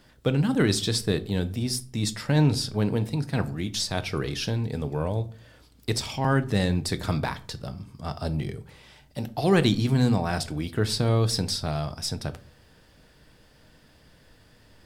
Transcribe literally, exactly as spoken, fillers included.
But another is just that, you know, these these trends, when, when things kind of reach saturation in the world, it's hard then to come back to them uh, anew. And already, even in the last week or so, since uh, since I've